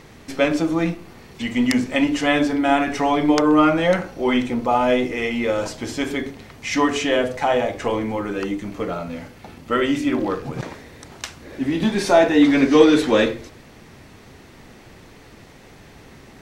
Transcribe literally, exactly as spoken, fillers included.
Expensively, you can use any transit-mounted trolling motor on there, or you can buy a uh, specific short shaft kayak trolling motor that you can put on there. Very easy to work with. If you do decide that you're going to go this way,